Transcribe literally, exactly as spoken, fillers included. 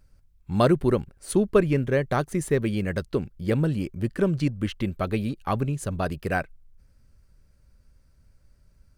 மறுபுறம், சூப்பர் என்ற டாக்ஸி சேவையை நடத்தும் எம்எல்ஏ விக்ரம்ஜீத் பிஷ்ட்டின் பகையை அவ்னி சம்பாதிக்கிறார்.